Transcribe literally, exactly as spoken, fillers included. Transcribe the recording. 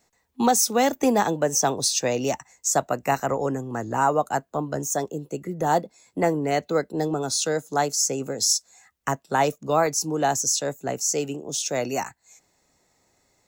Maswerte na ang bansang Australia sa pagkakaroon ng malawak at pambansang integridad ng network ng mga surf lifesavers at lifeguards mula sa Surf Life Saving Australia.